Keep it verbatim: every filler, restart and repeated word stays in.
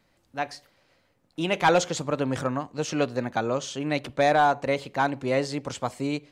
Εντάξει. Είναι καλός και στο πρώτο ημίχρονο. Δεν σου λέω ότι δεν είναι καλός. Είναι εκεί πέρα, τρέχει, κάνει, πιέζει, προσπαθεί.